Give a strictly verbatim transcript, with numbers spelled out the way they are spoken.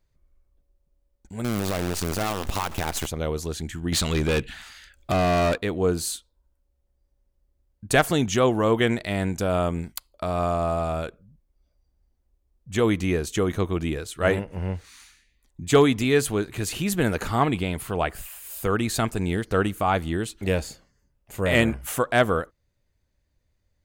when was I listening to this? I don't know, a podcast or something I was listening to recently that uh, it was definitely Joe Rogan and um, uh, Joey Diaz, Joey Coco Diaz, right? Mm-hmm. Joey Diaz was, because he's been in the comedy game for like thirty something years, thirty-five years. Yes. Forever. And forever.